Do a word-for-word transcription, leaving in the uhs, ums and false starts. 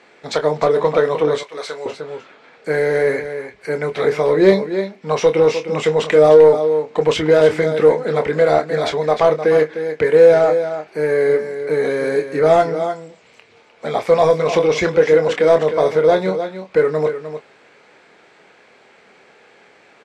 Han sacado un par de contras que nosotros las hemos eh, eh, neutralizado bien. Nosotros nos hemos quedado con posibilidad de centro en la primera y en la segunda parte. Perea, eh, eh, Iván, en la zona donde nosotros siempre queremos quedarnos para hacer daño, pero no hemos...